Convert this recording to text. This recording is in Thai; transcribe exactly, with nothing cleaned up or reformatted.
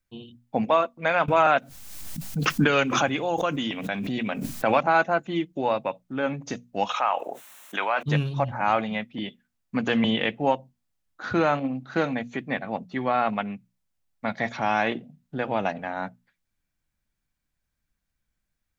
ผมก็แนะนำว่าเดินคาร์ดิโอก็ดีเหมือนกันพี่เหมือนแต่ว่าถ้าถ้าพี่กลัวแบบเรื่องเจ็บหัวเข่าหรือว่าเจ็บอืมข้อเท้าอะไรเงี้ยพี่มันจะมีไอ้พวกเครื่องเครื่องในฟิตเนสนะครับผมที่ว่ามันมันคล้ายๆเรียกว่าอะไรนะ